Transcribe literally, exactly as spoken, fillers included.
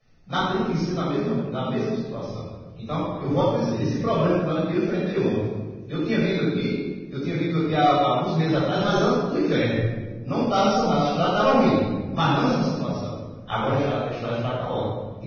Na, na, mesma, na mesma situação. Então, eu volto a dizer, esse problema que eu enfrentei hoje. Eu tinha vindo aqui, eu tinha vindo aqui há alguns meses atrás, mas antes do inverno. Não estava sanado, já estava ruim, mas não nessa situação. Agora já, já está caótico.